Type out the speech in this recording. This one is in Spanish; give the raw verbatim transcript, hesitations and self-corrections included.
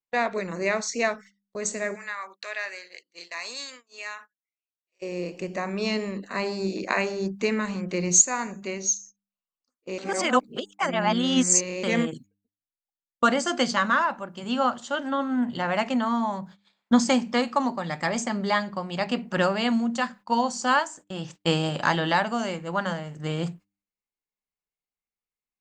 Bueno, de Asia puede ser alguna autora de, de la India, eh, que también hay, hay temas interesantes. Eh, No pero ser única de mm, Belice. eh, Por eso te llamaba, porque digo, yo no, la verdad que no, no sé, estoy como con la cabeza en blanco. Mirá que probé muchas cosas, este, a lo largo de, de, bueno, de, de